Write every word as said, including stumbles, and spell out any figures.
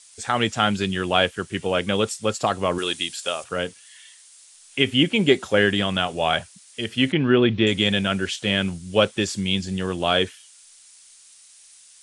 How many times in your life are people like, no, let's, let's talk about really deep stuff, right? If you can get clarity on that why, if you can really dig in and understand what this means in your life,